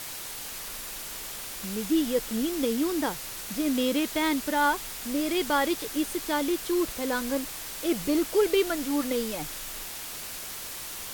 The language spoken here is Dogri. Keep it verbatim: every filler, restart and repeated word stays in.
मिगी यकीन नेईं होंदा जे मेरे भैन भ्रा मेरे बारे च इस चाल्ली झूठ फैलाङन। एह् बिलकुल बी मंजूर नेईं ऐ।